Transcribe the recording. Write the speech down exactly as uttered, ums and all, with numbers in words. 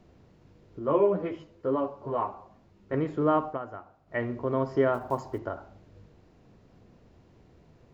Lorong H Telok Kurau, Peninsula Plaza and Concordia Hospital.